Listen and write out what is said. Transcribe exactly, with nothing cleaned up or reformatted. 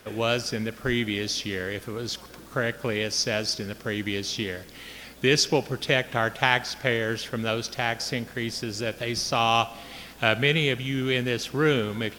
it was in the previous year, if it was correctly assessed in the previous year. This will protect our taxpayers from those tax increases that they saw. Uh, many of you in this room, if